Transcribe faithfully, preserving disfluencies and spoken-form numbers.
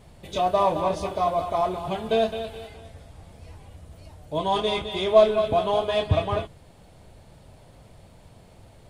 चौदह वर्ष का वह कालखंड उन्होंने केवल वनों में भ्रमण